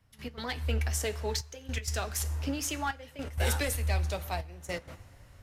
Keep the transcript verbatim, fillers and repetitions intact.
people might think are so-called dangerous dogs. Can you see why they think that? It's basically down to dog fighting, isn't it?